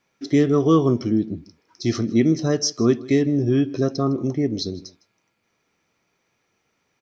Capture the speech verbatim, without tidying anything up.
Gelbe Röhrenblüten, die von ebenfalls goldgelben Hüllblättern umgeben sind.